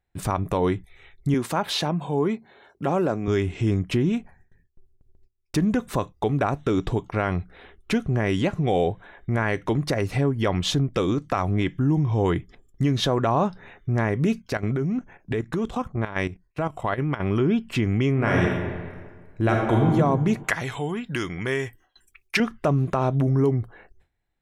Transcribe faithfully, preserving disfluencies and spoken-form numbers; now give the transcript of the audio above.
phạm tội, như pháp sám hối, đó là người hiền trí. Chính Đức Phật cũng đã tự thuật rằng, trước ngày giác ngộ, Ngài cũng chạy theo dòng sinh tử tạo nghiệp luân hồi, nhưng sau đó, Ngài biết chặn đứng để cứu thoát Ngài ra khỏi mạng lưới triền miên này, là cũng do biết cải hối đường mê. Trước tâm ta buông lung,